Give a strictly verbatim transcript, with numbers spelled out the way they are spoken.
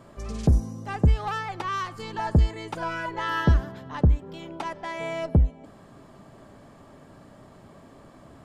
Kasi why na silo sirisona.